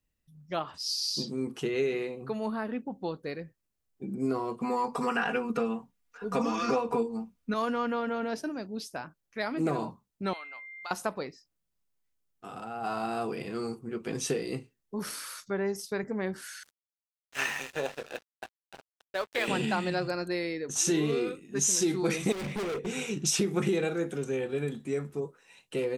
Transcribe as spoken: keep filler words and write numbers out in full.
Gas. ¿Qué? Como Harry Potter. No, como, como Naruto, como ¿Cómo? Goku. No, no, no, no, no, eso no me gusta. Créame que no. No. No, no. Basta pues. Ah, bueno, yo pensé. Uf, pero espera que me. Tengo que aguantarme las ganas de, de, uh, Sí, de que me sí, pues, sube. si pudiera retroceder en el tiempo, que